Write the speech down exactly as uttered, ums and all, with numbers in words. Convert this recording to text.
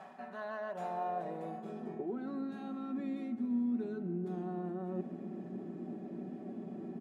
that I will never be good enough.